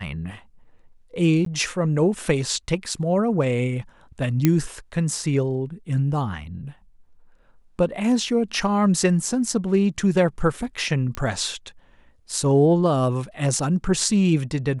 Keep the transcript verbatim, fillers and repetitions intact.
Age from no face takes more away than youth concealed in thine. But as your charms insensibly to their perfection pressed, so love, as unperceived, did